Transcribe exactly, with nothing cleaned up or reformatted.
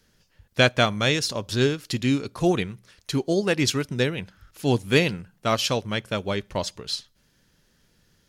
that thou mayest observe to do according to all that is written therein, for then thou shalt make thy way prosperous.